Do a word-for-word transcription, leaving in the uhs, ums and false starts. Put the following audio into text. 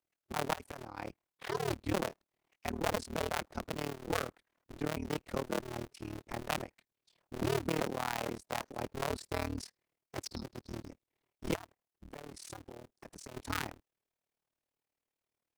my wife and I, how do we do it, and what has made our company work during the COVID nineteen pandemic. We realized that, like most things, it's complicated, yet very simple at the same time.